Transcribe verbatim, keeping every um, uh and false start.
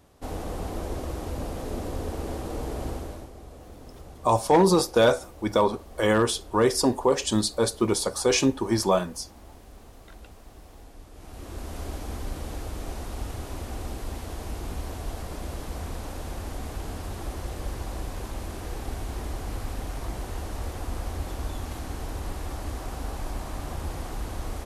Alfonso's death without heirs raised some questions as to the succession to his lands.